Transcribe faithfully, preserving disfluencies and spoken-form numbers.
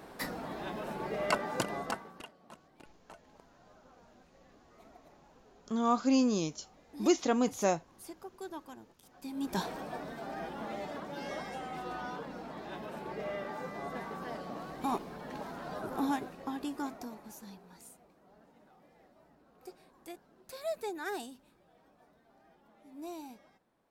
Ну охренеть. Быстро мыться.